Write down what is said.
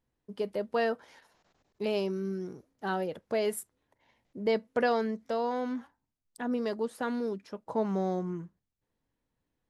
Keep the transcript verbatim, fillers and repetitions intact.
¿Qué te puedo? Em, a ver, pues de pronto a mí me gusta mucho como